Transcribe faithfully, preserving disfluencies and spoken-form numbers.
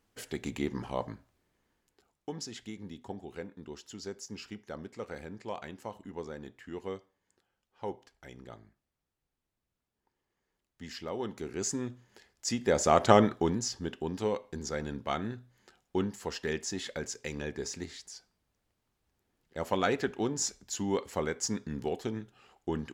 gegeben haben. Um sich gegen die Konkurrenten durchzusetzen, schrieb der mittlere Händler einfach über seine Türe Haupteingang. Wie schlau und gerissen zieht der Satan uns mitunter in seinen Bann und verstellt sich als Engel des Lichts. Er verleitet uns zu verletzenden Worten und